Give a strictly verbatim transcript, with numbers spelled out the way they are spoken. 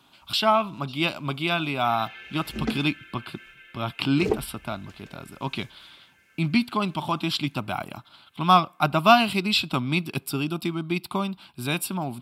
עכשיו מגיע, מגיע לי ה... להיות פקרלי, פק, פרקליט השטן בקטע הזה. אוקיי. עם ביטקוין פחות יש לי את הבעיה. כלומר, הדבר היחידי שתמיד הצריד אותי בביטקוין, זה עצם העובדה